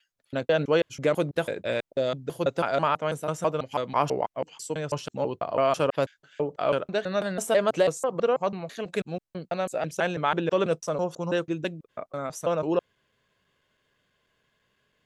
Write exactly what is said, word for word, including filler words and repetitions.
احنا كان شويه تاخد تاخد مع طبعا صادر مع عشرة او عشرة او داخل الناس ما تلاقي بدر ممكن ممكن انا مساعد اللي معاه اللي طالب من التصنيف هو يكون هو الدق سنه اولى